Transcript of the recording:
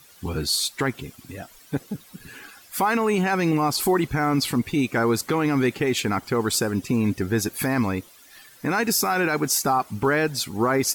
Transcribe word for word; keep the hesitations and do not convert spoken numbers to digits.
was striking. Yeah. Finally, having lost forty pounds from peak, I was going on vacation October seventeenth to visit family, and I decided I would stop breads, rice,